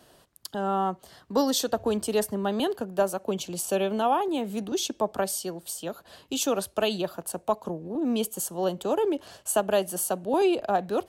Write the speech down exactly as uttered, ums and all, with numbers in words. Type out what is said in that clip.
Был еще такой интересный момент, когда закончились соревнования, ведущий попросил всех еще раз проехаться по кругу вместе с волонтерами, собрать за собой обертки